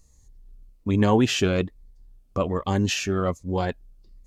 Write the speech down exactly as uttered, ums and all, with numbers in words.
We know we should, but we're unsure of what